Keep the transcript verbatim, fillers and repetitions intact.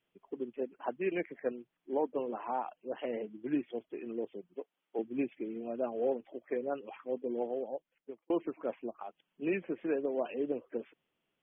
ku dhinteen haddii ninka kan loo dan lahaa waxay ahayd boliis horta in loo soo diro oo boliiska yimaadaan warrant ku keenaan maxkamadda looga waco processkaas la qaato niisa sideeda waa ciidankaas